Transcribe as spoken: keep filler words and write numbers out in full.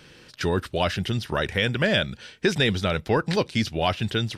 George Washington's right-hand man. His name is not important. Look, he's Washington's